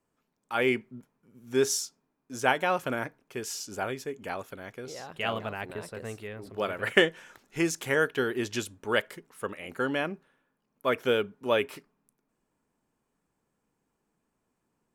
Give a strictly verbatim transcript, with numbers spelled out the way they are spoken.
I this Zach Galifianakis, is that how you say it? Galifianakis? Yeah. Galifianakis, Galifianakis. I think, yeah. Whatever. Like his character is just Brick from Anchorman. Like the, like...